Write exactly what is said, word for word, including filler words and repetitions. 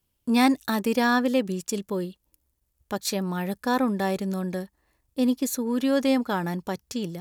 ഞാൻ അതിരാവിലെ ബീച്ചിൽ പോയി, പക്ഷേ മഴക്കാർ ഉണ്ടായിരുന്നോണ്ട് എനിക്ക് സൂര്യോദയം കാണാൻ പറ്റിയില്ല.